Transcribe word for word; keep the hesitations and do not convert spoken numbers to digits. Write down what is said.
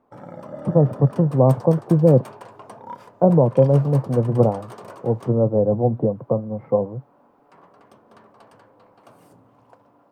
Tu vais para todo lado quando quiseres. A moto é mais uma cena de verão, ou de primavera, bom tempo, quando não chove.